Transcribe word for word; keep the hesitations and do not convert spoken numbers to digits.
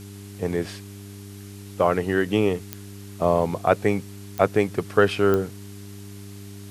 and it's starting here again. Um, I think I think the pressure